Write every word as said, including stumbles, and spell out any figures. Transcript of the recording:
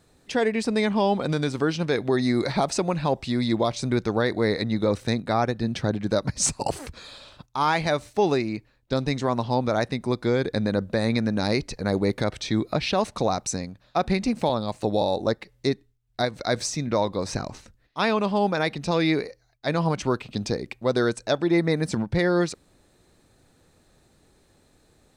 try to do something at home, and then there's a version of it where you have someone help you, you watch them do it the right way, and you go, thank God I didn't try to do that myself. I have fully done things around the home that I think look good, and then a bang in the night, and I wake up to a shelf collapsing, a painting falling off the wall. Like it, I've I've seen it all go south. I own a home, and I can tell you, I know how much work it can take, whether it's everyday maintenance and repairs